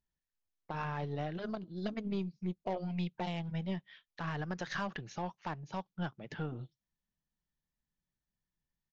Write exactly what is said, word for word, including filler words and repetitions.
ตายแล้วแล้วมันแล้วมันมีมีปงมีแปรงไหมเนี่ยตายแล้วมันจะเข้าถึงซอกฟันซอกเหงือกไหมเธอ